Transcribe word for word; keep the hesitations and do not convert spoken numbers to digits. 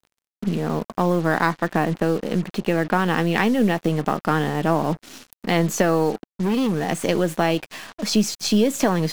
you know, all over Africa. And so in particular, Ghana, I mean, I know nothing about Ghana at all. And so reading this, it was like, she's, she is telling